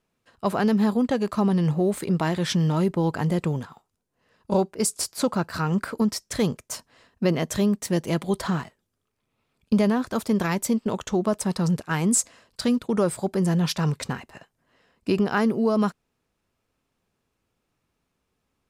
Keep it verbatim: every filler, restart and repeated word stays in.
Auf einem heruntergekommenen Hof im bayerischen Neuburg an der Donau. Rupp ist zuckerkrank und trinkt. Wenn er trinkt, wird er brutal. In der Nacht auf den dreizehnten Oktober zweitausendeins trinkt Rudolf Rupp in seiner Stammkneipe. Gegen ein Uhr macht